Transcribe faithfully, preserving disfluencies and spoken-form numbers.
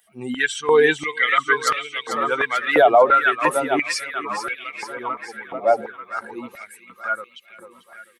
Y eso es lo que habrán pensado en la Comunidad de Madrid a la hora de decidir si promover la región como lugar de rodaje y facilitar a los